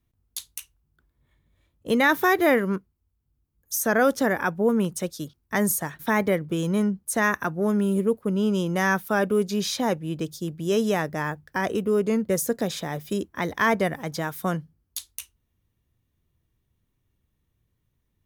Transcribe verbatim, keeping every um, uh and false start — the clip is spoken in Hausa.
Ina fadar sarautar Abomey take? Amsa: Fadar Benin ta Abomey rukuni ne na fadoji sha biyu da ke biyayya ga ƙa'idodin da suka shafi al'adar Ajafon.